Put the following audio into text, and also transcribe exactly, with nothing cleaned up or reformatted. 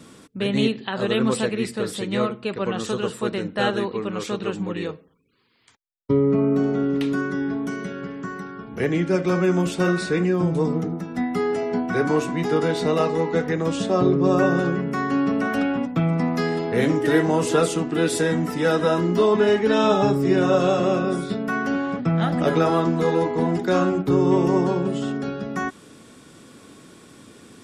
Venid, adoremos a Cristo el Señor, que por nosotros fue tentado y por nosotros murió. Venid, aclamemos al Señor, demos vítores a la roca que nos salva. Entremos a su presencia dándole gracias, aclamándolo con cantos.